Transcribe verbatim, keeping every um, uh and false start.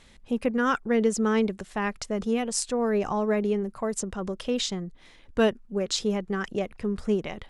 He could not rid his mind of the fact that he had a story already in the course of publication, but which he had not yet completed.